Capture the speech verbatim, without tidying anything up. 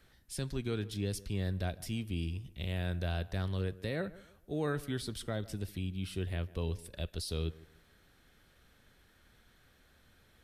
Simply go to G S P N dot T V and uh, download it there. Or if you're subscribed to the feed, you should have both episodes.